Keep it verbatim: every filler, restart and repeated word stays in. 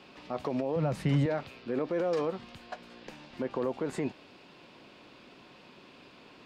Acomodo la silla del operador, me coloco el cinturón